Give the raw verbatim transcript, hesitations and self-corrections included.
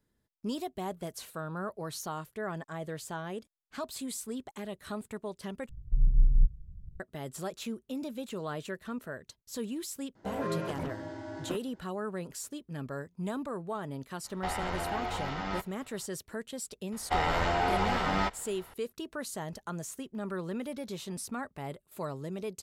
Need a bed that's firmer or softer on either side? Helps you sleep at a comfortable temperature? Smart Beds let you individualize your comfort, so you sleep better together. J D Power ranks Sleep Number number one in customer satisfaction with mattresses purchased in-store. And now, save fifty percent on the Sleep Number limited edition Smart Bed for a limited time.